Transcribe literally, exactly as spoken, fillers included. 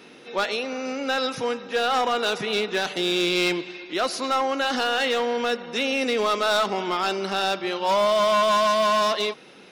وإن الفجار لفي جحيم يصلونها يوم الدين وما هم عنها بغائب